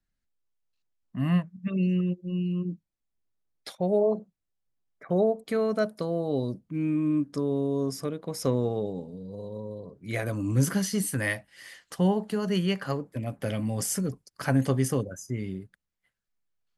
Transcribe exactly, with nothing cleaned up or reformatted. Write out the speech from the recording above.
うん、うーん、と東京だと、うーんと、それこそ、いやでも難しいっすね。東京で家買うってなったらもうすぐ金飛びそうだし、